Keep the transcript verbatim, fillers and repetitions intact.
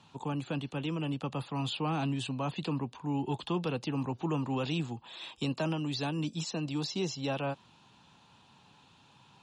Ko ny fandripahalemana ny Papa François anio zomba fito amby roapolo oktobra telo amby roapolo amby roa arivo. Entana noho izany ny isan'ny diosesy hiara